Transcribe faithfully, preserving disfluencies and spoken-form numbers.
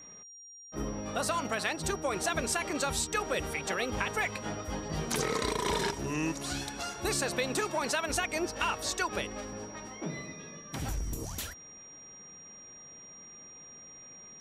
The Zone presents two point seven seconds of stupid featuring Patrick. Oops. This has been two point seven seconds of stupid.